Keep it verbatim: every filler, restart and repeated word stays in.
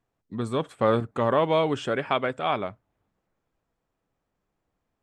بالظبط، فالكهرباء والشريحة بقت اعلى.